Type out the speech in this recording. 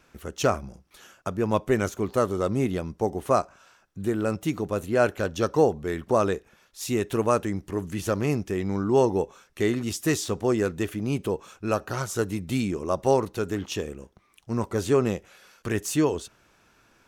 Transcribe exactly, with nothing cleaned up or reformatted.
Facciamo. Abbiamo appena ascoltato da Miriam poco fa dell'antico patriarca Giacobbe, il quale si è trovato improvvisamente in un luogo che egli stesso poi ha definito la casa di Dio, la porta del cielo. Un'occasione preziosa.